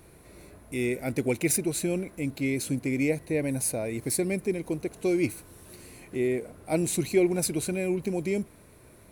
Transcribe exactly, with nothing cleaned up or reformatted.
eh, ante cualquier situación en que su integridad esté amenazada, y especialmente en el contexto de B I F. Eh, han surgido algunas situaciones en el último tiempo